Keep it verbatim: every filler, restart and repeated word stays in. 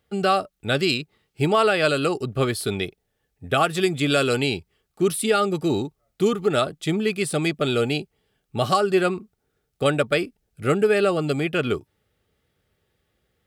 అలకనందా నది హిమాలయాలలో ఉద్భవిస్తుంది, డార్జిలింగ్ జిల్లాలోని కుర్సియాంగ్కు తూర్పున చిమ్లికి సమీపంలోని మహాల్దిరం కొండపై రెండువేల వంద మీటర్లు.